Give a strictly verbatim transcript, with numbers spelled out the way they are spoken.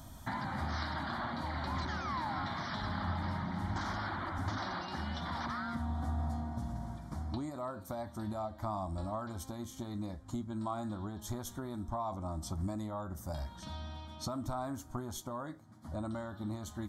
We at art factory dot com and artist H J Nick keep in mind the rich history and provenance of many artifacts, sometimes prehistoric and American history